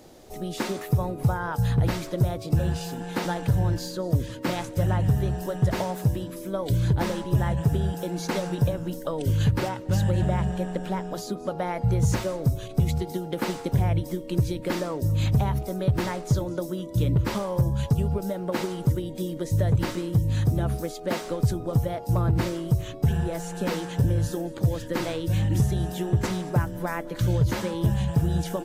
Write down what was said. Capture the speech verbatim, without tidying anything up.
We shit phone vibe, I used imagination like horn soul, master like Vic with the offbeat flow, a lady like B in stereo. Raps way back at the plat was super bad disco. Used to do the freak, the Patty Duke and Gigolo. After midnights on the weekend, ho, you remember we three D with Study B. Enough respect go to a vet money. P S K, Miz on pause delay. You see Jewel T Rock ride the chords fade. Weeds from